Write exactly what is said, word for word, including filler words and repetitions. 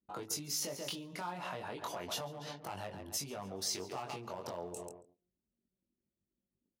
佢知石建街係喺葵涌，但係唔知有冇小巴經嗰度。